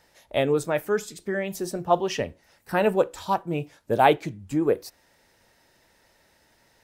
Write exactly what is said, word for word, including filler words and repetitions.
and it was my first experiences in publishing, kind of what taught me that I could do it.